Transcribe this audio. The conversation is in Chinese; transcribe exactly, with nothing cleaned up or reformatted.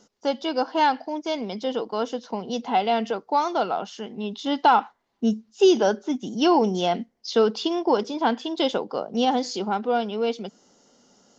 在这个黑暗空间里面，这首歌是从一台亮着光的老师。你知道，你记得自己幼年时候听过，经常听这首歌，你也很喜欢，不知道你为什么